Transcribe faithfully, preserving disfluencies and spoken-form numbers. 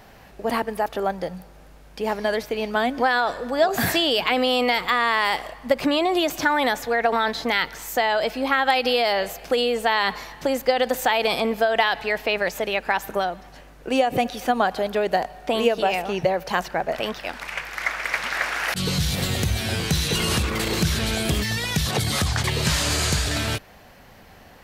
What happens after London? Do you have another city in mind? Well, we'll see. I mean, uh, the community is telling us where to launch next. So if you have ideas, please, uh, please go to the site and vote up your favorite city across the globe. Leah, thank you so much. I enjoyed that. Thank you. Leah Buskey there of TaskRabbit. Thank you.